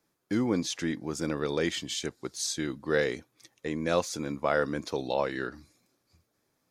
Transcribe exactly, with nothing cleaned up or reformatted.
Ewan Street was in a relationship with Sue Gray, a Nelson environmental lawyer.